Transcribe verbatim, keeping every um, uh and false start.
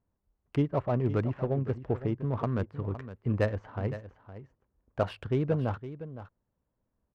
geht auf eine Überlieferung des Propheten Mohammed zurück, in der es heißt, das Streben nach